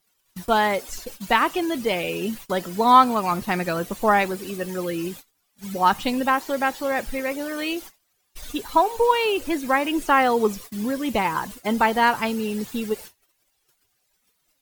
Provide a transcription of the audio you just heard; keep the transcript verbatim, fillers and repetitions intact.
But back in the day, like long, long, long time ago, like before I was even really watching The Bachelor, Bachelorette pretty regularly, he, Homeboy, his writing style was really bad. And by that, I mean he would...